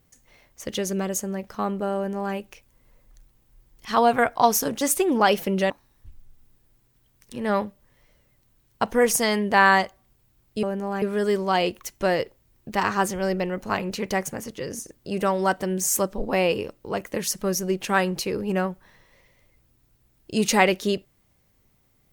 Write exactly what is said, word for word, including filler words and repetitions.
such as a medicine like Kambo and the like. However, also just in life in general, you know, a person that you and the like really liked, but that hasn't really been replying to your text messages. You don't let them slip away like they're supposedly trying to, you know. You try to keep